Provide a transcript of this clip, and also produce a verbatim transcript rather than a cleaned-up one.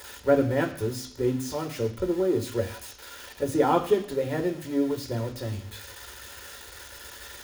Rhadamanthus bade Sancho put away his wrath, as the object they had in view was now attained.